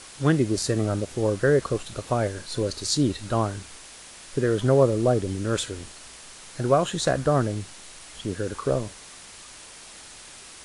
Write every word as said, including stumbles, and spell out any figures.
Wendy was sitting on the floor very close to the fire, so as to see to darn, for there was no other light in the nursery, and while she sat darning, she heard a crow.